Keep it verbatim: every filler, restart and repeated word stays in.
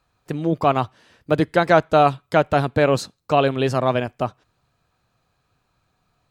mukana. Mä tykkään käyttää, käyttää ihan perus kalium-lisäravinnetta.